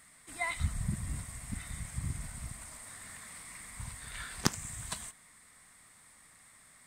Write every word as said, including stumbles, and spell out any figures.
Gel.